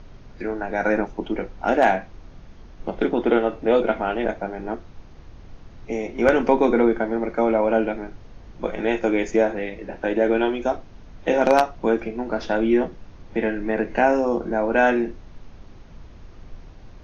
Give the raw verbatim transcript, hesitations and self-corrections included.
tener una carrera en un futuro. Ahora, construir futuro de otras maneras también, ¿no? Eh, igual un poco creo que cambió el mercado laboral también. En esto que decías de la estabilidad económica, es verdad, puede que nunca haya habido, pero el mercado laboral